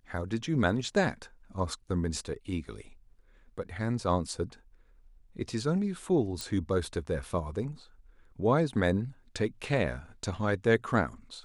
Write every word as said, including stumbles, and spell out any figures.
"How did you manage that?" asked the minister eagerly. But Hans answered, "It is only fools who boast of their farthings. Wise men take care to hide their crowns."